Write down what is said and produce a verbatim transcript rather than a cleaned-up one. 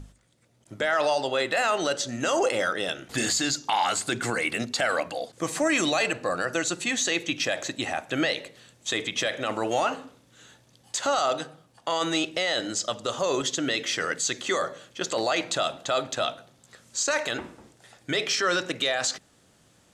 Barrel all the way down lets no air in. This is Oz the Great and Terrible. Before you light a burner, there's a few safety checks that you have to make. Safety check number one, tug on the ends of the hose to make sure it's secure. Just a light tug, tug, tug. Second, make sure that the gas